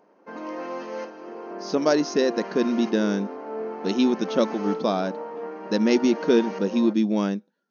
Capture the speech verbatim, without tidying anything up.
Somebody said that couldn't be done, but he with a chuckle replied that maybe it could, but he would be one